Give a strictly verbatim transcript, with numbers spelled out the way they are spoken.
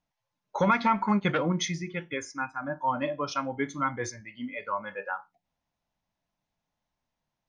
کمکم کن که به اون چیزی که قسمتمه قانع باشم و بتونم به زندگیم ادامه بدم.